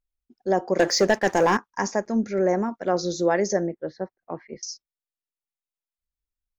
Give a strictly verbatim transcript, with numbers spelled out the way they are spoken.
La correcció de català ha estat un problema per als usuaris de Microsoft Office.